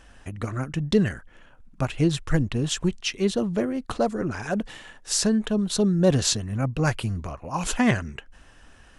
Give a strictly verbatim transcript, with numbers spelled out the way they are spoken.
had gone out to dinner, but his prentice, which is a very clever lad, sent him some medicine in a blacking bottle, off-hand.